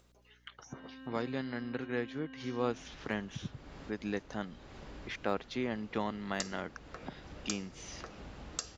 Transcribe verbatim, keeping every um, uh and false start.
While an undergraduate, he was friends with Lethan Starchy and John Maynard Keynes.